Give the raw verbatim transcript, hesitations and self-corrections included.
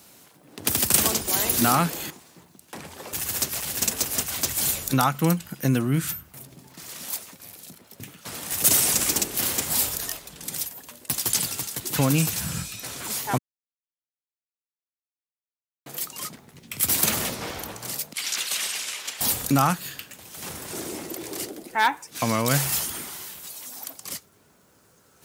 One blank. Knock. Knocked one in the roof. twenty. Knock. Cracked. On my way.